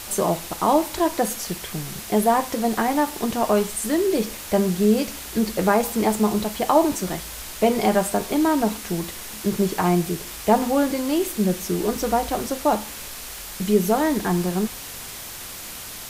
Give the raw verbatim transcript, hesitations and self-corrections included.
so auch beauftragt, das zu tun. Er sagte, wenn einer unter euch sündigt, dann geht und weist ihn erstmal unter vier Augen zurecht. Wenn er das dann immer noch tut und nicht einsieht, dann hole den Nächsten dazu und so weiter und so fort. Wir sollen anderen